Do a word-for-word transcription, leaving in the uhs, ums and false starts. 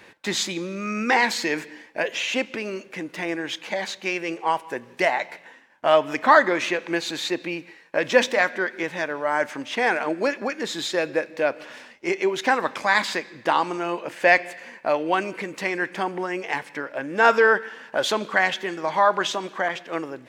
to see massive uh, shipping containers cascading off the deck of the cargo ship Mississippi uh, just after it had arrived from China. And witnesses said that uh, it, it was kind of a classic domino effect. Uh, one container tumbling after another. Uh, some crashed into the harbor, some crashed onto the